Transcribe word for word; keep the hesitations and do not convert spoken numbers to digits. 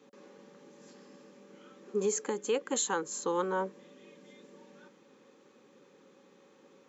дискотека шансона